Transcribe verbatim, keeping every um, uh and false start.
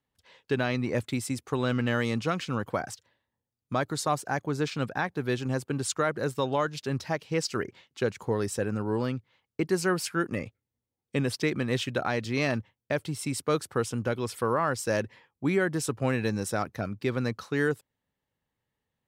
Denying the F T C's preliminary injunction request. Microsoft's acquisition of Activision has been described as the largest in tech history, Judge Corley said in the ruling. It deserves scrutiny. In a statement issued to I G N, F T C spokesperson Douglas Farrar said, "We are disappointed in this outcome, given the clear th-